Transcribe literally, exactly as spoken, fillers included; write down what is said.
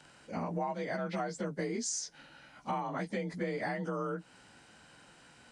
uh, while they energize their base. Um, I think they anger